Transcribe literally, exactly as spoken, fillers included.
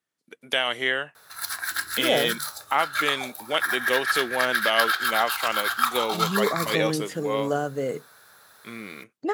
down here, and yeah. I've been wanting to go to one, but I was, you know, I was trying to go with you like somebody else as well. You are going to love it. Mm. Not